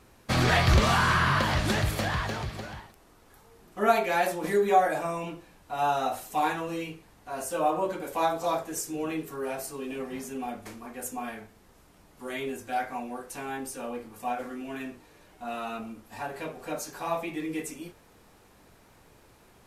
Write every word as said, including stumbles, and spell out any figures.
Alright guys, well here we are at home, uh, finally. Uh, so I woke up at five o'clock this morning for absolutely no reason. My, I guess my brain is back on work time, so I wake up at five every morning. Um, had a couple cups of coffee, didn't get to eat.